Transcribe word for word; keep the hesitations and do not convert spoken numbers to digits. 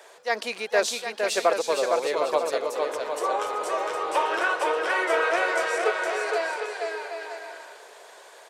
Yankee też, też mi się bardzo podobał, jego koncert.